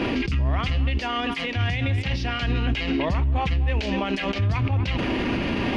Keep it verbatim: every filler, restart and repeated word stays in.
Rock the dance in any session. Rock up the woman, rock up the